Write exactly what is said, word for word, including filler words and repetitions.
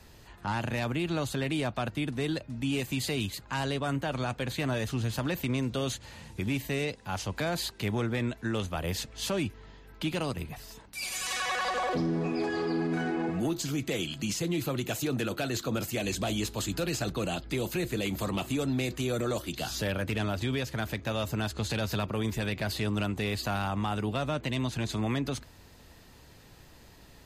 a reabrir la hostelería a partir del dieciséis, a levantar la persiana de sus establecimientos, y dice a Socas que vuelven los bares. Soy Kike Rodríguez. Moods Retail, diseño y fabricación de locales comerciales by Expositores Alcora, te ofrece la información meteorológica. Se retiran las lluvias que han afectado a zonas costeras de la provincia de Castellón durante esta madrugada. Tenemos en estos momentos